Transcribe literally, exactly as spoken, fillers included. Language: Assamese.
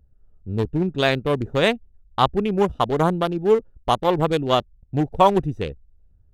নতুন ক্লায়েণ্টৰ বিষয়ে আপুনি মোৰ সাৱধানবাণীবোৰ পাতলভাৱে লোৱাত মোৰ খং উঠিছে।